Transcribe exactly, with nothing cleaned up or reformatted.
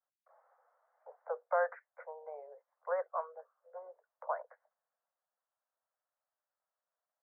The birch canoe split on the smooth planks.